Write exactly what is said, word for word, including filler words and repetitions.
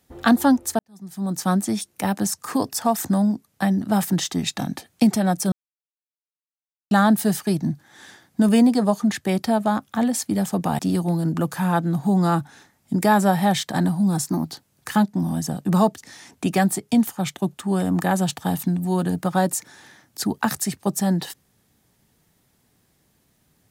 Anfang zweitausendfünfundzwanzig gab es kurz Hoffnung, ein Waffenstillstand, international Plan für Frieden. Nur wenige Wochen später war alles wieder vorbei. Regierungen, Blockaden, Hunger. In Gaza herrscht eine Hungersnot. Krankenhäuser, überhaupt die ganze Infrastruktur im Gazastreifen wurde bereits zu achtzig Prozent